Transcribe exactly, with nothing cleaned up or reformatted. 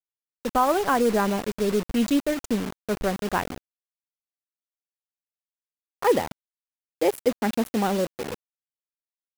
The following audio drama is rated P G thirteen for parental guidance. Hi there, this is Francesca Marlowe.